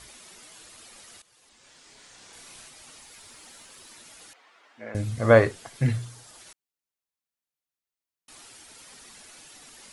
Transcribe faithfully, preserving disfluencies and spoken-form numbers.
Mm, right.